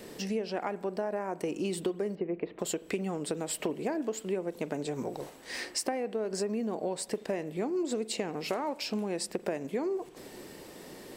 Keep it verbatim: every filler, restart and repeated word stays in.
Wie, że albo da radę i zdobędzie w jakiś sposób pieniądze na studia, albo studiować nie będzie mógł. Staje do egzaminu o stypendium, zwycięża, otrzymuje stypendium.